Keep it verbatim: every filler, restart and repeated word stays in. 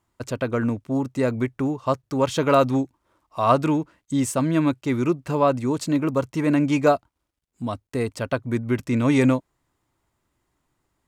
ಚಟಗಳ್ನೂ ಪೂರ್ತಿಯಾಗ್ ಬಿಟ್ಟು ಹತ್ತ್ ವರ್ಷಗಳಾದ್ವು, ಆದ್ರೂ ಈ ಸಂಯಮಕ್ಕೆ ವಿರುದ್ಧವಾದ್ ಯೋಚ್ನೆಗಳ್ ಬರ್ತಿವೆ ನಂಗೀಗ. ಮತ್ತೆ ಚಟಕ್ ಬಿದ್ಬಿಡ್ತೀನೋ ಏನೋ.